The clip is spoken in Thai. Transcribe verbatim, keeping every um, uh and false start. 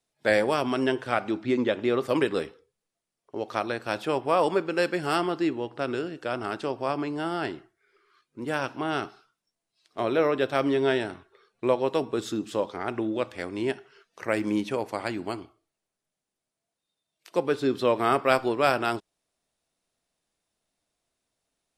แต่ว่ามันยังขาดอยู่เพียงอย่างเดียวแล้วสำเร็จเลยเขาบอกขาดอะไรขาดช่อฟ้าโอ้ไม่เป็นไรไปหามาที่บอกท่านเอ้ยการหาช่อฟ้าไม่ง่ายมันยากมากอ๋อแล้วเราจะทำยังไงอ่ะเราก็ต้องไปสืบเสาะหาดูว่าแถวนี้ใครมีช่อฟ้าอยู่บ้างก็ไปสืบเสาะหาปรากฏว่านาง